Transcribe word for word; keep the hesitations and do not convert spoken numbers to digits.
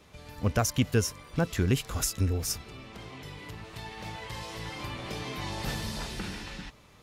Und das gibt es natürlich kostenlos.